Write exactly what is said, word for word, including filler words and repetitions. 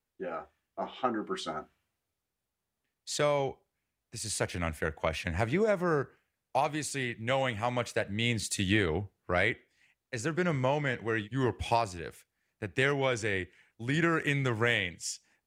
Yeah, a hundred percent. So this is such an unfair question. Have you ever, obviously knowing how much that means to you, right? Has there been a moment where you were positive that there was a leader in the reins